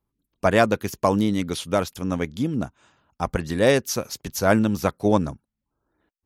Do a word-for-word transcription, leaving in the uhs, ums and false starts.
Порядок исполнения государственного гимна определяется специальным законом.